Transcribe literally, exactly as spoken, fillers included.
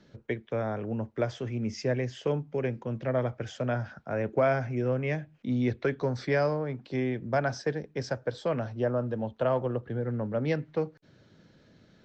respecto a algunos plazos iniciales son por encontrar a las personas adecuadas, idóneas, y estoy confiado en que van a ser esas personas. Ya lo han demostrado con los primeros nombramientos.